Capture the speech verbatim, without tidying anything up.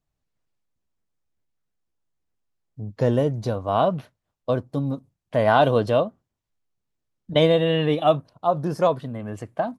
गलत जवाब। और तुम तैयार हो जाओ। नहीं नहीं नहीं नहीं नहीं, अब अब दूसरा ऑप्शन नहीं मिल सकता।